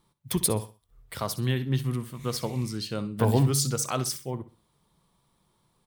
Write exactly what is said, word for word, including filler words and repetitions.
Tut's auch. Krass, mich, mich würde das verunsichern, wenn Warum? ich wüsste, dass alles vorge...